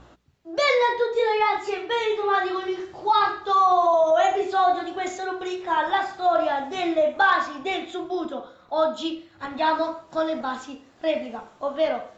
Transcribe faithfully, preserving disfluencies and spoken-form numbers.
Bella a tutti ragazzi e ben ritrovati con il quarto episodio di questa rubrica, la storia delle basi del Subbuteo. Oggi andiamo con le basi replica, ovvero